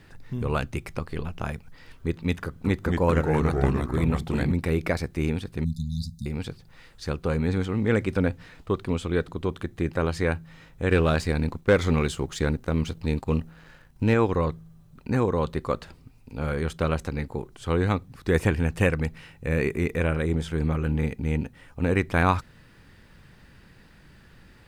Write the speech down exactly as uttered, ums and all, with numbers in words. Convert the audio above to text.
hmm. jollain TikTokilla tai mit, mitkä, mitkä kohderyhmät on niin innostuneet, minkä ikäiset ihmiset ja mitkä ihmiset siellä toimii. Esimerkiksi mielenkiintoinen tutkimus oli, että kun tutkittiin tällaisia erilaisia niin kuin persoonallisuuksia, niin tämmöiset niin kuin neuro, neurootikot, jos tällaista, niin kuin, se oli ihan tieteellinen termi eräälle ihmisryhmälle, niin, niin on erittäin ah-